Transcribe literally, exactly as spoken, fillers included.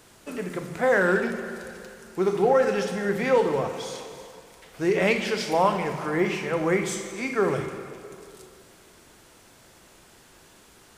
to be compared with the glory that is to be revealed to us. The anxious longing of creation awaits eagerly.